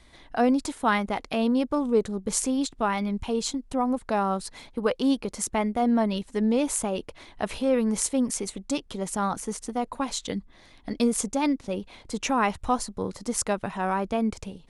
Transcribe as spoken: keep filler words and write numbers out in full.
only to find that amiable Riddle besieged by an impatient throng of girls who were eager to spend their money for the mere sake of hearing the Sphinx's ridiculous answers to their question, and incidentally to try if possible to discover her identity.